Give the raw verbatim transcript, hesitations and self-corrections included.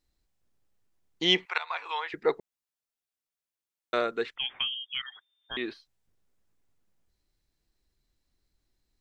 ir pra mais longe pra cuidar das pessoas. Isso.